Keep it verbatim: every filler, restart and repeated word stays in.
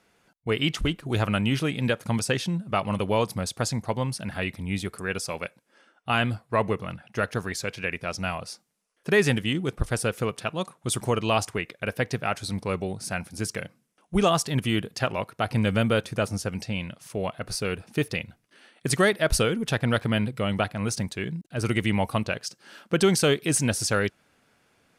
where each week we have an unusually in-depth conversation about one of the world's most pressing problems and how you can use your career to solve it. I'm Rob Wiblin, Director of Research at eighty thousand hours. Today's interview with Professor Philip Tetlock was recorded last week at Effective Altruism Global San Francisco. We last interviewed Tetlock back in November two thousand seventeen for episode fifteen. It's a great episode, which I can recommend going back and listening to, as it'll give you more context, but doing so isn't necessary.